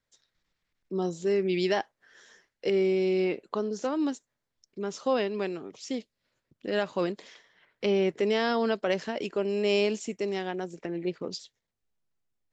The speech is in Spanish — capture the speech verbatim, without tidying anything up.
más de mi vida. Eh, cuando estaba más, más joven, bueno, sí, era joven, eh, tenía una pareja y con él sí tenía ganas de tener hijos.